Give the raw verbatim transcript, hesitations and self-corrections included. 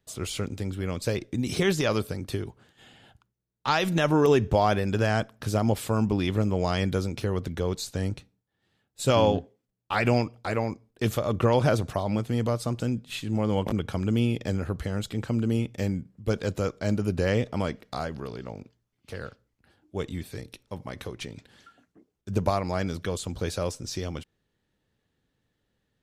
There's certain things we don't say. And here's the other thing too. I've never really bought into that because I'm a firm believer in the lion doesn't care what the goats think. So mm. I don't, I don't, if a girl has a problem with me about something, she's more than welcome to come to me, and her parents can come to me. And, but at the end of the day, I'm like, I really don't care what you think of my coaching. The bottom line is go someplace else and see how much